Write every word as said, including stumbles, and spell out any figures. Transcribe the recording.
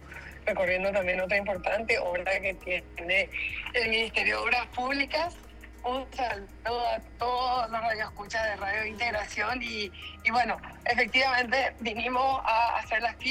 recorriendo también otra importante obra que tiene el Ministerio de Obras Públicas. Un saludo a todos los radioescuchas de Radio Integración y, y bueno, efectivamente vinimos a hacer las